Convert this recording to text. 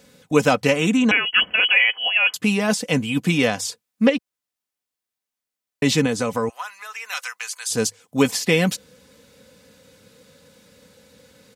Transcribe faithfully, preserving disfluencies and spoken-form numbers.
with up to eighty-nine U S P S and U P S. Make Vision as over one million other businesses with Stamps.